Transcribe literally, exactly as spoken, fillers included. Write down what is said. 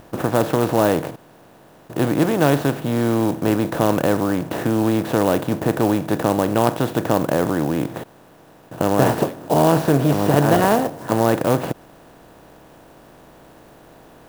the professor was like, it'd, it'd be nice if you maybe come every two weeks or like you pick a week to come, like not just to come every week. I'm like, that's awesome. He I'm said like, that? I'm like, okay.